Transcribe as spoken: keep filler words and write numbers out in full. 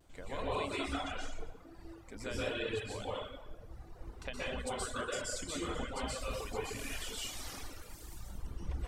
Okay, well, because that, that is what? ten points, or that's two hundred points of poison damage.